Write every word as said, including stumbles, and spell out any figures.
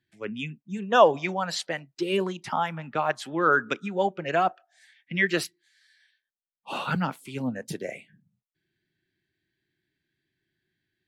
When you, you know you want to spend daily time in God's word, but you open it up and you're just, oh, I'm not feeling it today.